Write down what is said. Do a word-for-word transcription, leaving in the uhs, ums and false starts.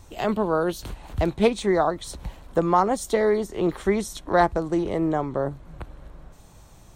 emperors and patriarchs, the monasteries increased rapidly in number.